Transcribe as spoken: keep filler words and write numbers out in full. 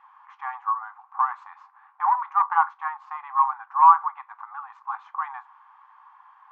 exchange removal process. Now when we drop our Exchange C D ROM in the drive, we get the familiar splash screen as